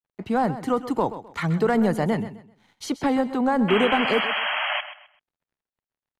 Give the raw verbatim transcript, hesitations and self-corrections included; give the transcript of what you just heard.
발표한 트로트곡 당돌한 여자는 십팔 년 동안 노래방 애